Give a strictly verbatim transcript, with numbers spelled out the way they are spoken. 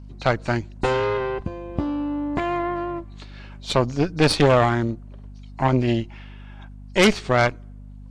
type thing. So th this here I'm on the eighth fret,